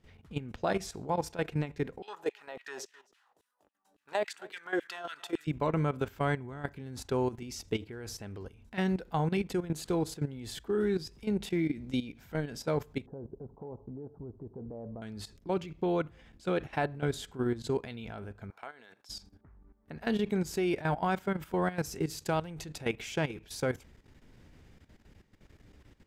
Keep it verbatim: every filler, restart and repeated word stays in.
in place whilst I connected all of the connectors. Next, we can move down to the bottom of the phone where I can install the speaker assembly. And I'll need to install some new screws into the phone itself because, of course, this was just a bare bones logic board, so it had no screws or any other components. And as you can see, our iPhone four S is starting to take shape, so